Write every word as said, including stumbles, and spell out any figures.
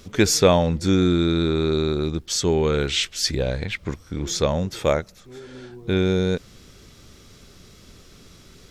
vocação de, de pessoas especiais, porque o são, de facto,